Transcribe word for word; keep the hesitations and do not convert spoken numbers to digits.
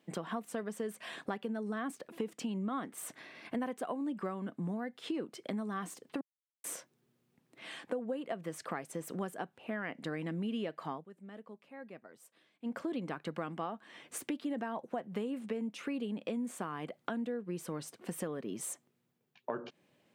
mental health services like in the last fifteen months, and that it's only grown more acute in the last three months. The weight of this crisis was apparent during a media call with medical caregivers, including Doctor Brumbaugh, speaking about what they've been treating inside under-resourced facilities. Our